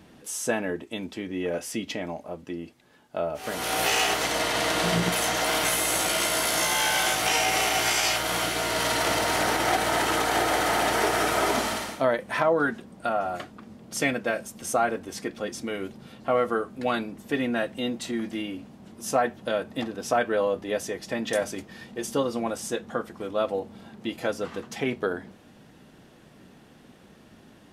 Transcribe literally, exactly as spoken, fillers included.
centered into the uh, C channel of the uh, frame. All right, Howard uh, sanded that the side of the skid plate smooth. However, when fitting that into the side uh, into the side rail of the S C X ten chassis, it still doesn't want to sit perfectly level because of the taper